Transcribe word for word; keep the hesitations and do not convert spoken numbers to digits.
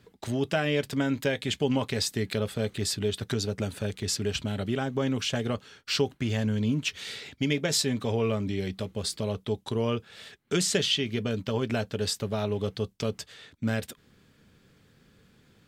kvótáért mentek, és pont ma kezdték el a felkészülést, a közvetlen felkészülést már a világbajnokságra, sok pihenő nincs. Mi még beszélünk a hollandiai tapasztalatokról. Összességében te hogy látod ezt a válogatottat, mert